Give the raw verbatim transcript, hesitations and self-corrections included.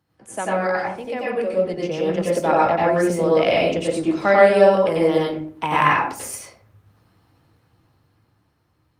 Summer, I think I would go to the gym just about every single day, just do cardio and then abs.